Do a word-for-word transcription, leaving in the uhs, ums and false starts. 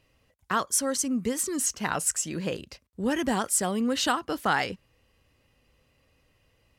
Outsourcing business tasks you hate? What about selling with Shopify?